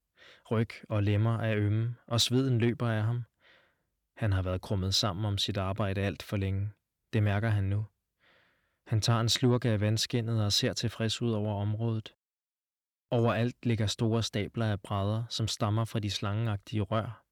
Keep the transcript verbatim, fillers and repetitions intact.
Ryg og lemmer er ømme, og sveden løber af ham. Han har været krummet sammen om sit arbejde alt for længe. Det mærker han nu. Han tager en slurk af vandskinnet og ser tilfreds ud over området. Overalt ligger store stabler af brædder, som stammer fra de slangeagtige rør,